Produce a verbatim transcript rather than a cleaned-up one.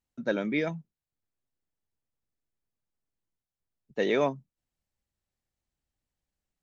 Te lo envío. ¿Te llegó?